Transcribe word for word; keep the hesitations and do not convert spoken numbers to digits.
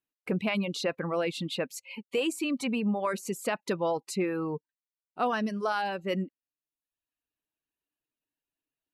companionship and relationships, they seem to be more susceptible to, oh, I'm in love. And